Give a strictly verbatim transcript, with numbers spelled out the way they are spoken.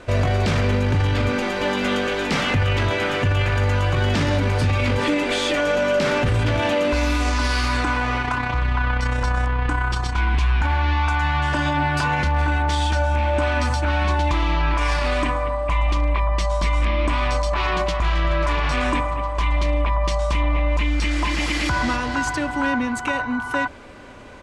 Women's getting thick.